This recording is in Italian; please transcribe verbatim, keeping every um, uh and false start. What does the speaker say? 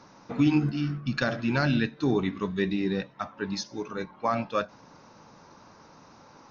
quindi i cardinali elettori provvedere a predisporre quanto